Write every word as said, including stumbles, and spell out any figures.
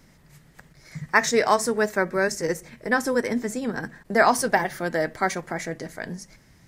Actually, also with fibrosis and also with emphysema, they're also bad for the partial pressure difference.